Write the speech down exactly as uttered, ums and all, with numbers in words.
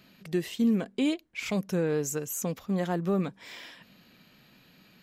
de film et chanteuse. Son premier album